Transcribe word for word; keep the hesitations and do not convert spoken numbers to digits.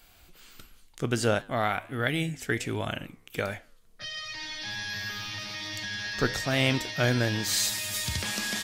For Berserk. Alright, ready? three, two, one, go. Proclaimed Omens.